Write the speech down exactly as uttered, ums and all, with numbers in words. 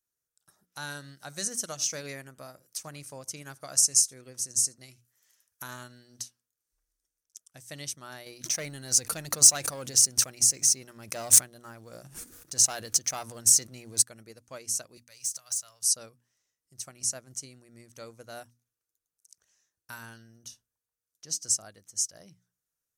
Um, I visited Australia in about twenty fourteen. I've got a sister who lives in Sydney, and I finished my training as a clinical psychologist in twenty sixteen, and my girlfriend and I were decided to travel, and Sydney was going to be the place that we based ourselves. So in twenty seventeen, we moved over there and just decided to stay.